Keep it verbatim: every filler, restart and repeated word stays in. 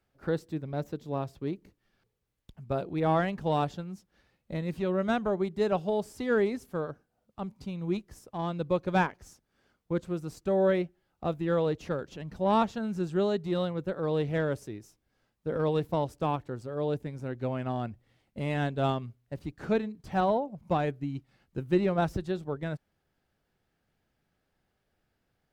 Chris do the message last week. But we are in Colossians. And if you'll remember, we did a whole series for umpteen weeks on the book of Acts, which was the story of the early church. And Colossians is really dealing with the early heresies, the early false doctors, the early things that are going on. And um, if you couldn't tell by the, the video messages, we're going to